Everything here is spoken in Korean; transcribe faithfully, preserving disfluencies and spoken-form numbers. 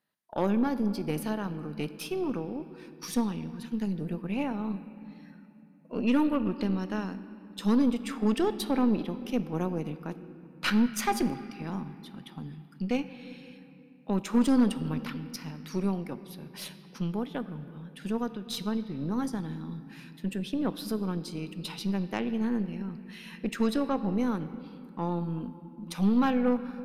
얼마든지 내 사람으로, 내 팀으로 구성하려고 상당히 노력을 해요. 이런 걸 볼 때마다 저는 이제 조조처럼 이렇게 뭐라고 해야 될까? 당차지 못해요. 저, 저는. 근데 어, 조조는 정말 당차요. 두려운 게 없어요. 군벌이라 그런가? 조조가 또 집안이 또 유명하잖아요. 전 좀 힘이 없어서 그런지 좀 자신감이 딸리긴 하는데요. 조조가 보면 어, 정말로